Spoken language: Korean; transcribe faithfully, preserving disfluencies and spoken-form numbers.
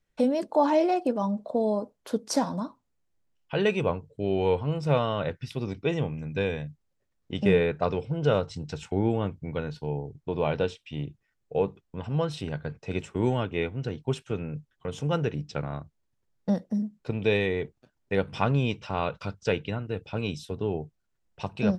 재밌고 할 얘기 많고 좋지 않아? 할 얘기 많고 항상 에피소드도 끊임없는데 응. 이게 나도 혼자 진짜 조용한 공간에서 너도 알다시피 어, 한 번씩 약간 되게 조용하게 혼자 있고 싶은 그런 순간들이 있잖아. 응, 응, 근데 내가 방이 다 각자 있긴 한데 방에 있어도 밖에가